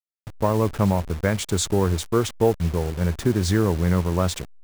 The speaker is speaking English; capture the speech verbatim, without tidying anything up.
Barlow come off the bench to score his first Bolton goal in a two to zero win over Leicester.